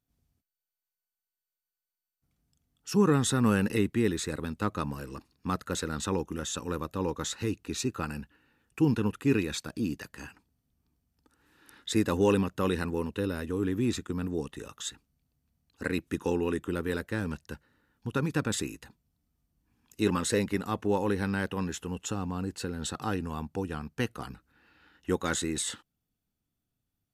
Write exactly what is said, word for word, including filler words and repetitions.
Suoraan sanoen ei Pielisjärven takamailla, Matkaselän Salokylässä oleva talokas Heikki Sikanen, tuntenut kirjasta iitäkään. Siitä huolimatta oli hän voinut elää jo yli viisikymmenvuotiaaksi. Rippikoulu oli kyllä vielä käymättä, mutta mitäpä siitä. Ilman senkin apua oli hän näet onnistunut saamaan itsellensä ainoan pojan Pekan, joka siis